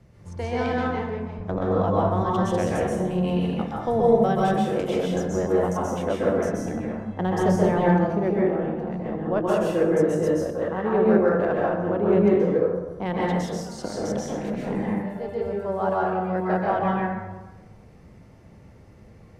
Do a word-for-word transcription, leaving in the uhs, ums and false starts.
Stay on. A local ophthalmologist started sending me a whole bunch of patients with Hassel-Sjogren's syndrome. And I'm sitting there on the computer going, I know what Sjogren's is, but how do you work it up? What do you do? And I just sort of started from there. I did a lot of work up on our